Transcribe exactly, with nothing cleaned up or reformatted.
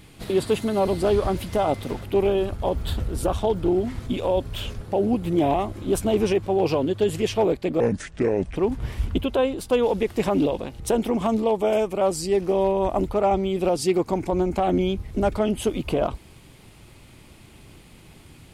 Jesteśmy na rodzaju amfiteatru, który od zachodu i od południa jest najwyżej położony. To jest wierzchołek tego amfiteatru i tutaj stoją obiekty handlowe. Centrum handlowe wraz z jego ankorami, wraz z jego komponentami, na końcu IKEA.